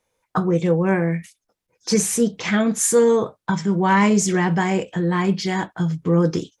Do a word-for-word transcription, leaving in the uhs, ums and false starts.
a widower, to seek counsel of the wise Rabbi Elijah of Brody.